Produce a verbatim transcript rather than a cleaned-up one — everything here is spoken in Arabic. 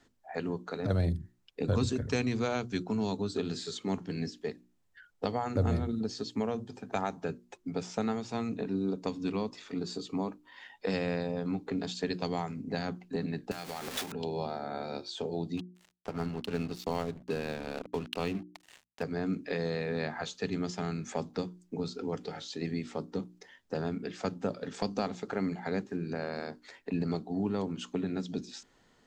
حلو الكلام. تمام. حلو الجزء الكلام. التاني بقى بيكون هو جزء الاستثمار بالنسبة لي. طبعا أنا تمام. الاستثمارات بتتعدد، بس أنا مثلا تفضيلاتي في الاستثمار آه، ممكن أشتري طبعا ذهب، لأن الذهب على طول هو سعودي، تمام، وترند صاعد أول تايم. تمام. آه، هشتري مثلا فضة، جزء برضه هشتري بيه فضة. تمام. الفضة الفضة على فكرة من الحاجات ال- اللي مجهولة ومش كل الناس